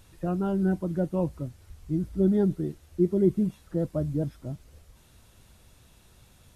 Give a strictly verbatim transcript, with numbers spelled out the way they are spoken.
профессиональная подготовка, инструменты и политическая поддержка.